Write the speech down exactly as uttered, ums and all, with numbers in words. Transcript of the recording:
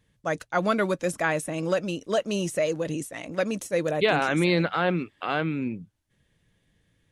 Like, I wonder what this guy is saying. Let me let me say what he's saying. Let me say what I yeah, think. Yeah, I mean, saying. I'm I'm